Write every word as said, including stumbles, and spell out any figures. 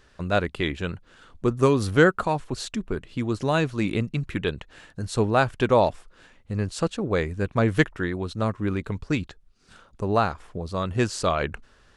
on that occasion, but though Zverkov was stupid, he was lively and impudent, and so laughed it off, and in such a way that my victory was not really complete. The laugh was on his side.